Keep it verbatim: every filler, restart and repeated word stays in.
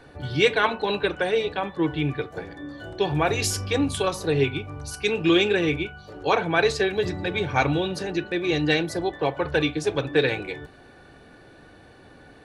ये काम कौन करता है? ये काम प्रोटीन करता है। तो हमारी स्किन स्वस्थ रहेगी, स्किन ग्लोइंग रहेगी और हमारे शरीर में जितने भी हार्मोन्स हैं, जितने भी एंजाइम्स हैं, वो प्रॉपर तरीके से बनते रहेंगे।